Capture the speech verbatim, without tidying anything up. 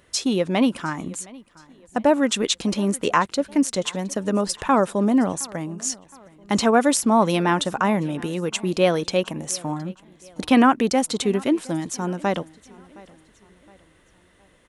tea of many kinds, a beverage which contains the active constituents of the most powerful mineral springs. And however small the amount of iron may be which we daily take in this form, it cannot be destitute of influence on the vital.